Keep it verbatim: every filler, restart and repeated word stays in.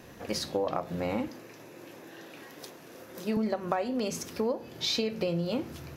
इसको अब मैं यूँ लंबाई में इसको शेप देनी है।